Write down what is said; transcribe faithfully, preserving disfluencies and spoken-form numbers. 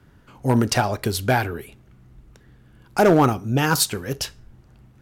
or Metallica's Battery. I don't want to master it.